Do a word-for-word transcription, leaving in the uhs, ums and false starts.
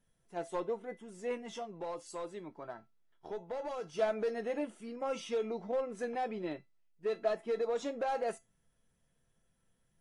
تصادف رو تو ذهنشان بازسازی میکنن. خب بابا جنبه نداره فیلم های شرلوک هولمز نبینه. دقت کرده باشین بعد از